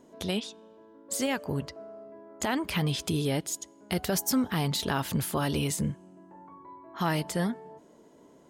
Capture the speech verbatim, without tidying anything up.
Sehr gut. Dann kann ich dir jetzt etwas zum Einschlafen vorlesen. Heute